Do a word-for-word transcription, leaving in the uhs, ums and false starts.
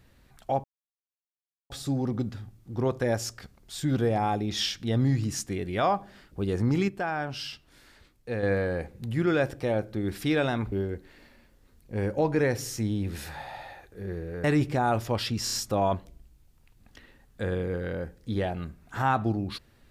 abszurd, groteszk, szürreális, ilyen műhisztéria, hogy ez militáns, gyűlöletkeltő, félelemkeltő, agresszív, erikálfasiszta, ilyen háborús,